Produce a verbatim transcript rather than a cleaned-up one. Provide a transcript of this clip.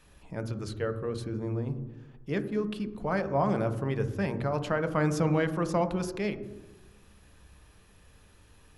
answered the Scarecrow soothingly. "If you'll keep quiet long enough for me to think, I'll try to find some way for us all to escape."